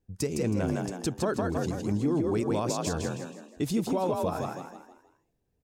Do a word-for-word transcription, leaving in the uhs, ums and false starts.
day and night to partner with you in your weight loss journey. If you qualify,